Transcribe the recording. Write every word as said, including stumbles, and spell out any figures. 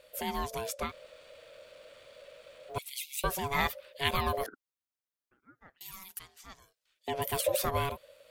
celos de esta. Desde su sociedad era lo mejor. Había alcanzado y rechazó saber